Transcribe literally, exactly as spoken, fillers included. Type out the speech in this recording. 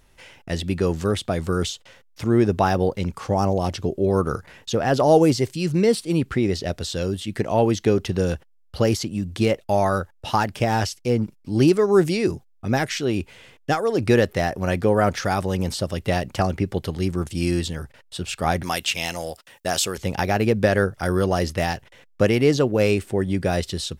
as we go verse by verse through the Bible in chronological order. So as always, if you've missed any previous episodes, you could always go to the place that you get our podcast and leave a review. I'm actually not really good at that when I go around traveling and stuff like that, telling people to leave reviews or subscribe to my channel, that sort of thing. I got to get better. I realize that. But it is a way for you guys to support